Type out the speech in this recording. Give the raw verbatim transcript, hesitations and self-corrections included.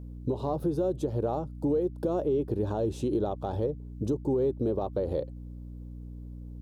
محافظہ جہرہ کویت کا ایک رہائشی علاقہ ہے جو کویت میں واقع ہے۔